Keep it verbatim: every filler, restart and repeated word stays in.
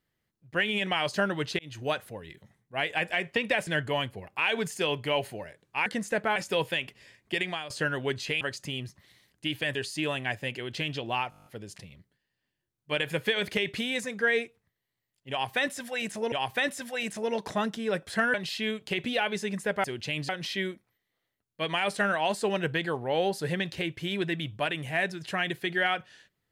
bringing in Miles Turner would change what for you, right? I, I think that's what they're going for. I would still go for it. I can step out. I still think getting Miles Turner would change Mavericks team's defense, their ceiling. I think it would change a lot for this team. But if the fit with K P isn't great, you know, offensively, it's a little, offensively, it's a little clunky. Like Turner and shoot. K P obviously can step out, so it would change out and shoot. But Miles Turner also wanted a bigger role. So him and K P, would they be butting heads with trying to figure out